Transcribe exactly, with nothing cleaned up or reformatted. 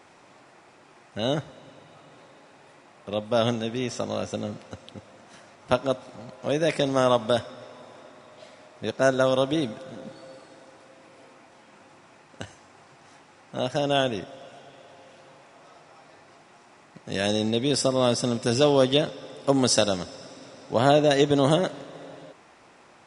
ها رباه النبي صلى الله عليه وسلم فقط. وإذا كان ما رباه يقال له ربيب. أخانا علي، يعني النبي صلى الله عليه وسلم تزوج أم سلمة وهذا ابنها